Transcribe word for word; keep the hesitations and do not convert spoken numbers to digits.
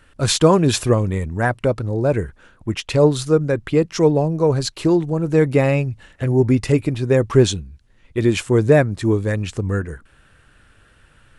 A stone is thrown in, wrapped up in a letter, which tells them that Pietro Longo has killed one of their gang and will be taken to their prison. It is for them to avenge the murder.